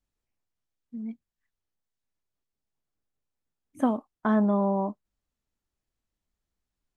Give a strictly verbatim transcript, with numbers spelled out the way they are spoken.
ね、そう、あの